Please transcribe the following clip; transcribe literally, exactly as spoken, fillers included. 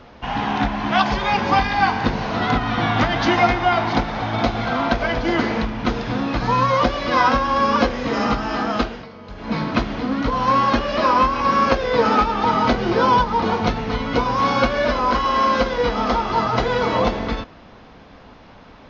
Merci d'être frère. Thank you very much. Thank you.